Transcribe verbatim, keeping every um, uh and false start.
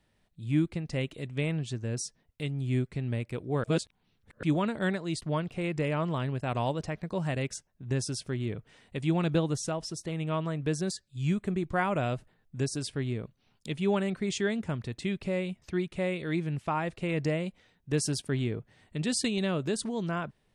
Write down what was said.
you can take advantage of this and you can make it work. If you want to earn at least one K a day online without all the technical headaches, this is for you. If you want to build a self-sustaining online business you can be proud of, this is for you. If you want to increase your income to two K, three K, or even five K a day, this is for you. And just so you know, this will not